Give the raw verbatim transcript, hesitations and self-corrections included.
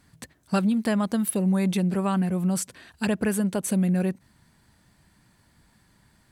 Hlavním tématem filmu je genderová nerovnost a reprezentace minorit.